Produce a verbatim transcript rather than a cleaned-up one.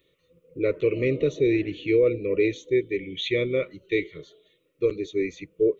La tormenta se dirigió al noreste de Luisiana y Texas, donde se disipó